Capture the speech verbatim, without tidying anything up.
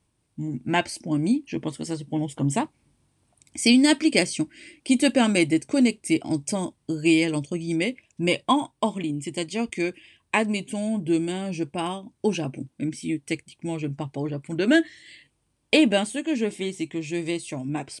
maps point me, je pense que ça se prononce comme ça. C'est une application qui te permet d'être connecté en temps réel, entre guillemets, mais en hors ligne. C'est-à-dire que, admettons, demain, je pars au Japon. Même si techniquement, je ne pars pas au Japon demain. Eh bien, ce que je fais, c'est que je vais sur maps